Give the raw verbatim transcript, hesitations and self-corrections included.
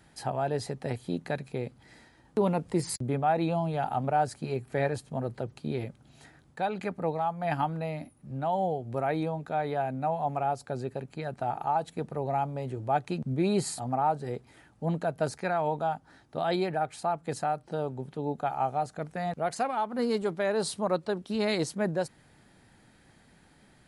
इस हवाले से तहकीक करके उनतीस बीमारियों या अमराज की एक फहरिस्त मुरतब की है। कल के प्रोग्राम में हमने नौ बुराइयों का या नौ अमराज का जिक्र किया था। आज के प्रोग्राम में जो बाकी बीस अमराज है उनका तज़किरा होगा। तो आइए डॉक्टर साहब के साथ गुफ्तगू का आगाज़ करते हैं। डॉक्टर साहब, आपने ये जो फहरिस्त मुरतब की है इसमें दस